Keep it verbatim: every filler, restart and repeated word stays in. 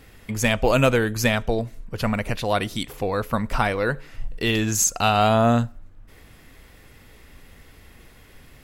example, another example, which I'm going to catch a lot of heat for from Kyler, is uh,